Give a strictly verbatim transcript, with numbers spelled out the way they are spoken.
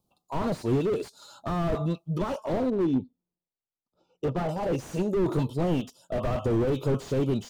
Honestly, it is. Uh, my only, if I had a single complaint about the way Coach Saban